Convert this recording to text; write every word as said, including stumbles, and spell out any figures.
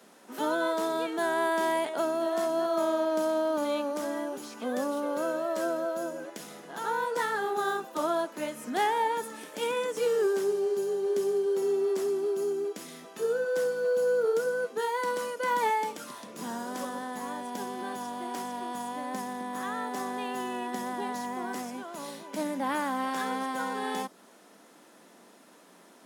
for my own. All I want for Christmas is you. Ooh, baby, I, and I.